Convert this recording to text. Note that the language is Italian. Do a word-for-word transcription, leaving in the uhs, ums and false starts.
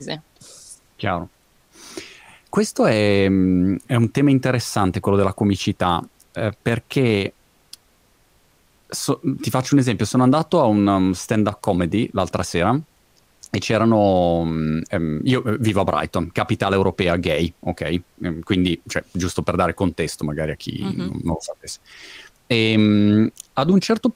Chiaro. Questo è, è un tema interessante, quello della comicità, eh, perché so, ti faccio un esempio, sono andato a un um, stand-up comedy l'altra sera e c'erano, um, io vivo a Brighton, capitale europea gay, ok? Um, quindi, cioè, giusto per dare contesto magari a chi mm-hmm. non, non lo sapesse. E um, ad un certo